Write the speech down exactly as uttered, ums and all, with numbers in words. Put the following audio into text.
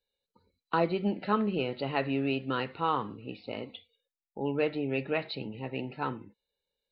"I didn't come here to have you read my palm," he said, already regretting having come.